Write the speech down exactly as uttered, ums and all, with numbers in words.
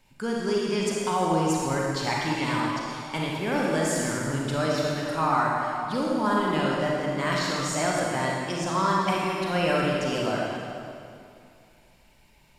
Good Lead is always worth checking out, and if you're a listener who enjoys from the car, you'll want to know that the national sales event is on at your Toyota dealer.